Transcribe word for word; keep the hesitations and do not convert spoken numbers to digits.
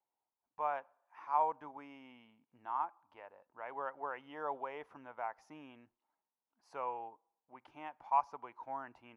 but how do we not get it, right? We're we're a year away from the vaccine, so we can't possibly quarantine